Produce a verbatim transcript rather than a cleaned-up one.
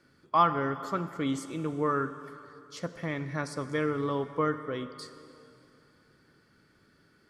Other countries in the world, Japan has a very low birth rate.